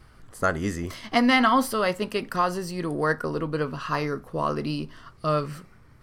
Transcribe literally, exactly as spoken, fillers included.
It's not easy. And then also, I think it causes you to work a little bit of a higher quality of